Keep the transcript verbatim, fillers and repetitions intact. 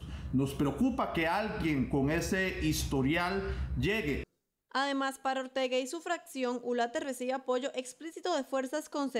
Nos preocupa que alguien con ese historial llegue. Además, para Ortega y su fracción, ULATE recibe apoyo explícito de fuerzas conservadoras.